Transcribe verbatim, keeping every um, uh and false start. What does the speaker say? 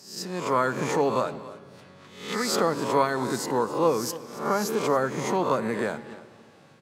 The dryer control button. To restart the dryer with its door closed, press the dryer control button again.